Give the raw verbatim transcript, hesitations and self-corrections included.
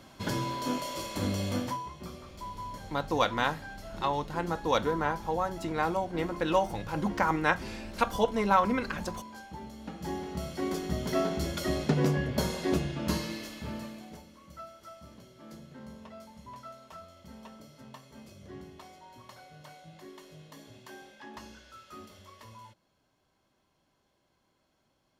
มาตรวจมะเอาท่านมาตรวจด้วยมะเพราะว่าจริงๆแล้วโรคนี้มันเป็นโรคของพันธุกรรมนะถ้าพบในเรานี่มันอาจจะ